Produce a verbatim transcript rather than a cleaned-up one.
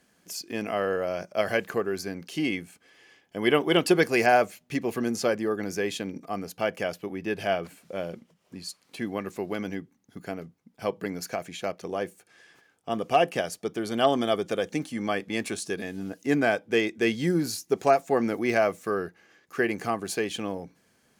It's in our uh, our headquarters in Kyiv. And we don't we don't typically have people from inside the organization on this podcast, but we did have uh, these two wonderful women who who kind of helped bring this coffee shop to life on the podcast. But there's an element of it that I think you might be interested in, in that they, they use the platform that we have for creating conversational